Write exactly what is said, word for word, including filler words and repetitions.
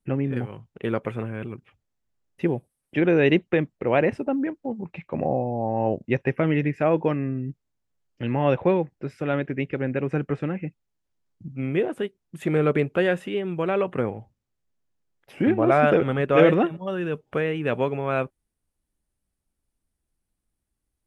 lo Sí, mismo. po, y los personajes del LOL. Sí, po. Yo creo que deberíais pe- probar eso también, po, porque es como ya estáis familiarizado con el modo de juego, entonces solamente tenéis que aprender a usar el personaje. Mira, si, si me lo pintáis así, en volar lo pruebo. Sí, En no, sí, volar de, me meto de a ese verdad. modo y después y de a poco me va